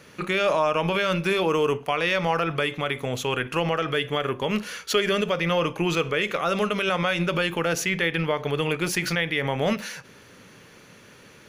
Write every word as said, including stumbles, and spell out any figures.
ரொம்பவே வந்து ஒரு ஒரு பழைய மாடல் பைக் மாதிரி இருக்கும். ஸோ ரெட்ரோ மாடல் பைக் மாதிரி இருக்கும். ஸோ இது வந்து பார்த்தீங்கன்னா ஒரு க்ரூசர் பைக். அது மட்டும் இல்லாமல் இந்த பைக்கோட சீட் ஹைட்டுன்னு பார்க்கும்போது உங்களுக்கு சிக்ஸ் நைன்டி எம்எம்மும்